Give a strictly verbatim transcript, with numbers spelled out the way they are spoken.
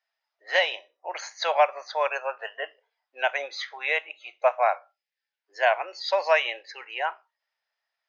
Dayen ur tettuɣaleḍ twaliḍ adellel neɣ imsefuyal i k-yeṭṭafaren. Zaɣen ssaẓayen tulya